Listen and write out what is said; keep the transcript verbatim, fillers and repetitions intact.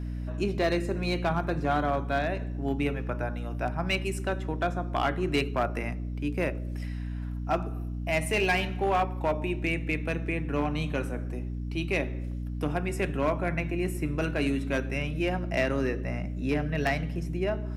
इस डायरेक्शन में ये कहाँ तक जा रहा होता है वो भी हमें पता नहीं होता। हम एक इसका छोटा सा पार्ट ही देख पाते हैं, ठीक है। अब ऐसे लाइन को आप कॉपी पे पेपर पे ड्रॉ नहीं कर सकते, ठीक है। तो हम इसे ड्रॉ करने के लिए सिंबल का यूज करते हैं। ये हम एरो देते हैं, ये हमने लाइन खींच दिया